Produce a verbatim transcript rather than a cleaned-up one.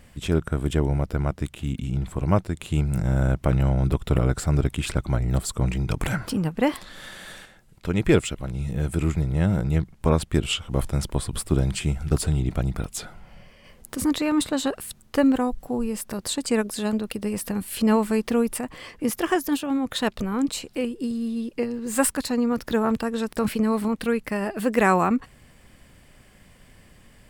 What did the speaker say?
Przedstawicielkę Wydziału Matematyki i Informatyki, panią dr Aleksandrę Kiślak-Malinowską. Dzień dobry. Dzień dobry. To nie pierwsze pani wyróżnienie, nie po raz pierwszy chyba w ten sposób studenci docenili pani pracę. To znaczy ja myślę, że w tym roku jest to trzeci rok z rzędu, kiedy jestem w finałowej trójce, więc trochę zdążyłam okrzepnąć i z zaskoczeniem odkryłam tak, że tą finałową trójkę wygrałam.